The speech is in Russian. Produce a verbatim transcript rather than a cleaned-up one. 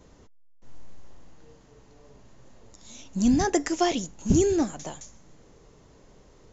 не надо говорить не надо